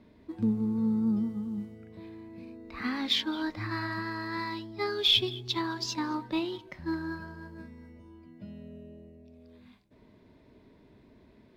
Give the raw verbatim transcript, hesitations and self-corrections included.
嗯，他说他要寻找小贝壳。